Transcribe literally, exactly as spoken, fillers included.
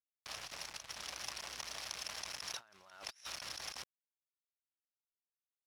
time lapse.